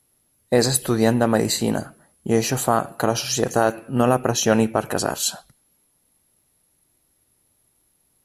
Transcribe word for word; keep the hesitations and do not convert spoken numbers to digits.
És estudiant de medicina, i això fa que la societat no la pressioni per casar-se.